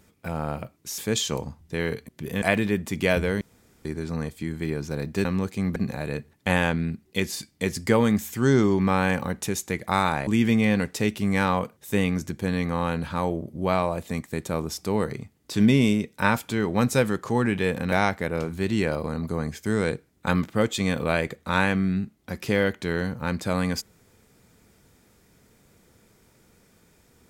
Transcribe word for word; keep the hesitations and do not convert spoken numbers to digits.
uh, official. They're edited together. There's only a few videos that I did. I'm looking at an edit, and it's it's going through my artistic eye, leaving in or taking out things depending on how well I think they tell the story. To me, after once I've recorded it and back at a video and I'm going through it, I'm approaching it like I'm a character. I'm telling a